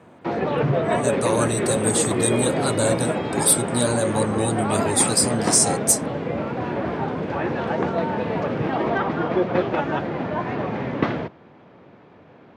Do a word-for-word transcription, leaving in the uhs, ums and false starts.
La parole est à Monsieur Damien Abad, pour soutenir l'amendement numéro soixante-dix-sept.